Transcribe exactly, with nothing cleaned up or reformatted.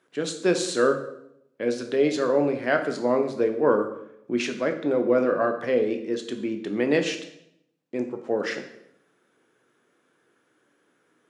"Just this, sir. As the days are only half as long as they were, we should like to know whether our pay is to be diminished in proportion."